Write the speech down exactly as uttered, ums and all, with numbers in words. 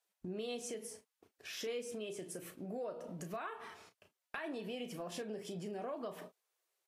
месяц, шесть месяцев, год, два, а не верить в волшебных единорогов,